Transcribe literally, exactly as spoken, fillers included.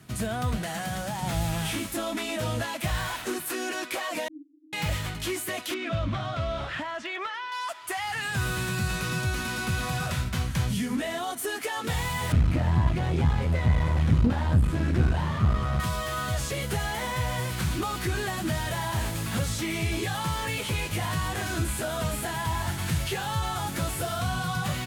瞳の中映る鏡奇跡をもう始まってる夢をつかめ輝いてまっすぐ明日へ僕らなら星より光るそうさ